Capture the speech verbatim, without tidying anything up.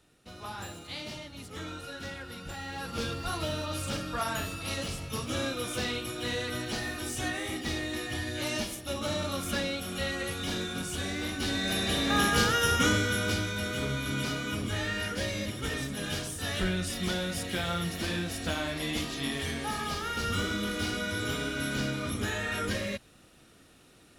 And he's cruising every path with a little surprise. It's the little Saint Nick. Saint Nick. It's the little Saint Nick. Saint Nick. Ooh, Merry Christmas. Saint Christmas comes this time each year.